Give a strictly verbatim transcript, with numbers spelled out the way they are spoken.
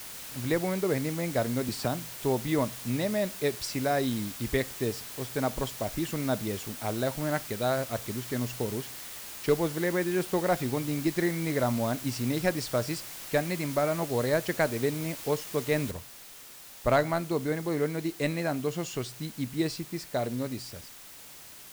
βλέπουμε το παιχνίδι με την Καρμιώτισσα, το οποίο ναι μεν ψηλά οι, οι παίκτες ώστε να προσπαθήσουν να πιέσουν, αλλά έχουμε αρκετά, αρκετούς καινούς χώρους. Και όπως βλέπετε και στο γραφικό, την κίτρινη γραμμόαν, η συνέχεια της φάσης κάνει την μπάλα ο Κορέα και κατεβαίνει ως το κέντρο. Πράγμα το οποίο υποδηλώνει ότι δεν ήταν τόσο σωστή η πίεση της Καρμιώτισσας.